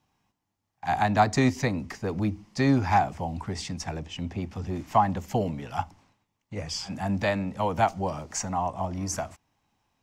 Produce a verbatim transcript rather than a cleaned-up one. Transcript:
And I do think that we do have on Christian television people who find a formula. Yes. And, and then, oh, that works, and I'll, I'll use that.